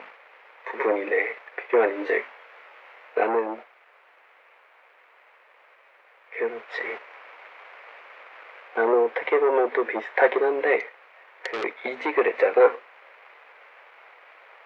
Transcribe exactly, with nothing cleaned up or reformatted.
부분이네. 필요한 인재. 나는 그렇지. 나는 어떻게 보면 또 비슷하긴 한데 그 이직을 했잖아.